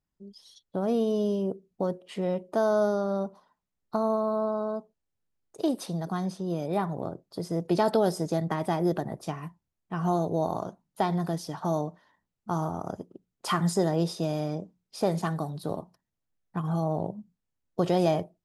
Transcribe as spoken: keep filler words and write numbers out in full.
所以我觉得，呃，疫情的关系也让我就是比较多的时间待在日本的家，然后我在那个时候，呃，尝试了一些线上工作，然后我觉得也